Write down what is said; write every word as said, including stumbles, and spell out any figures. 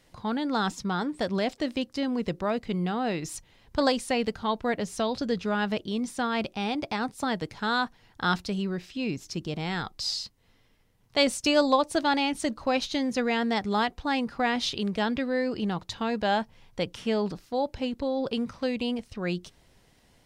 Connon last month that left the victim with a broken nose. Police say the culprit assaulted the driver inside and outside the car after he refused to get out. There's still lots of unanswered questions around that light plane crash in Gundaroo in October that killed four people, including three kids.